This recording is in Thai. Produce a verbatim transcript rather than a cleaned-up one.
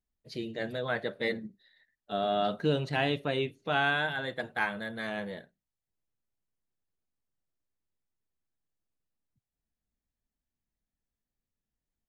ชิงกันไม่ว่าจะเป็นเอ่อเครื่องใช้ไฟฟ้าอะไรต่างๆนานาเนี่ย